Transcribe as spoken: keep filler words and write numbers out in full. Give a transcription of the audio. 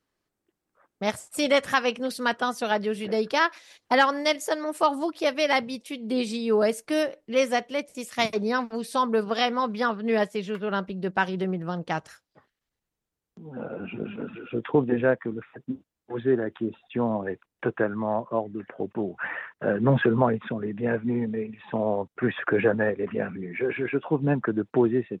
Merci d'être avec nous ce matin sur Radio Judaïka. Alors, Nelson Montfort, vous qui avez l'habitude des J O, est-ce que les athlètes israéliens vous semblent vraiment bienvenus à ces Jeux Olympiques de Paris deux mille vingt-quatre? euh, je, je, je trouve déjà que le fait de poser la question est totalement hors de propos. Euh, non seulement ils sont les bienvenus, mais ils sont plus que jamais les bienvenus. Je, je, je trouve même que de poser cette